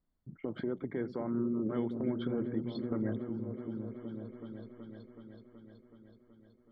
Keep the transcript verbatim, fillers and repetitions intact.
Pero fíjate que son, me gusta mucho el tips también.